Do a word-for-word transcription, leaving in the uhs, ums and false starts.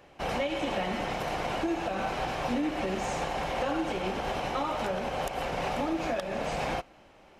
Ladybank, Cooper, Lucas, Dundee, Arborough, Montrose,